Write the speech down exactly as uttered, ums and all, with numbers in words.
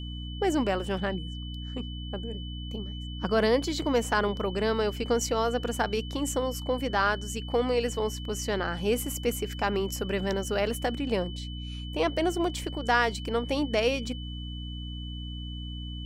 Mas um belo jornalismo. Adorei. Tem mais. Agora, antes de começar um programa, eu fico ansiosa para saber quem são os convidados e como eles vão se posicionar. Esse especificamente sobre a Venezuela está brilhante. Tem apenas uma dificuldade, que não tem ideia de